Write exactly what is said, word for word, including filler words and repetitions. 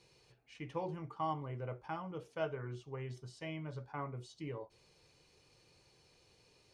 She told him calmly that a pound of feathers weighs the same as a pound of steel.